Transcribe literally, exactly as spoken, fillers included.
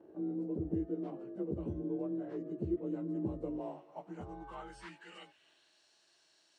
මොකද වේදනා නැවත හමුවන්න ඇයිද කියපයන්නේ මදලා අපි රඳමු කාලේ සීකරන්